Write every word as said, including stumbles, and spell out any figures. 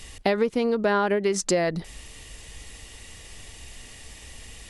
Everything about it is dead.